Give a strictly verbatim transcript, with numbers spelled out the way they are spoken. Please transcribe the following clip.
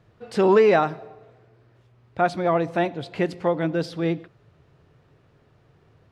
to Leah. Pastor, we already thanked. There's kids program this week.